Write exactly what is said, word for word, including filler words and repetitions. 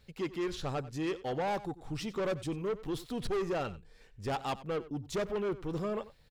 কেকের সাহায্যে অবাক ও খুশি করার জন্য প্রস্তুত হয়ে যান, যা আপনার উদযাপনের প্রধান